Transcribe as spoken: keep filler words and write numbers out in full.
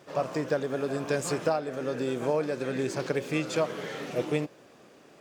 Partite a livello di intensità, a livello di voglia, a livello di sacrificio e quindi